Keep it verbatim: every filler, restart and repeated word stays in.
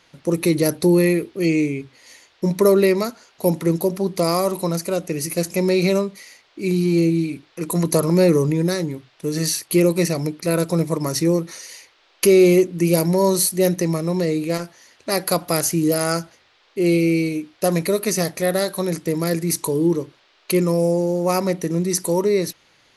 porque ya tuve eh, un problema, compré un computador con unas características que me dijeron y el computador no me duró ni un año. Entonces quiero que sea muy clara con la información, que digamos de antemano me diga la capacidad. Eh, también creo que sea clara con el tema del disco duro, que no va a meter un disco duro y después